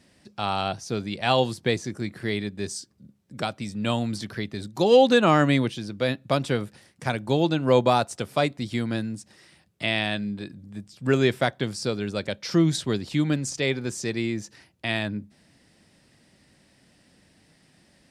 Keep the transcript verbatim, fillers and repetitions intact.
Uh, so the elves basically created this, got these gnomes to create this golden army, which is a b- bunch of kind of golden robots to fight the humans. And it's really effective. So there's like a truce where the humans stay to the cities, and